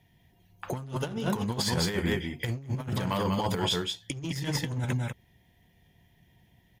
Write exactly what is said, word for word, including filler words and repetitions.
Cuando Danny conoce a Debbie en un bar llamado Mother's, inicia una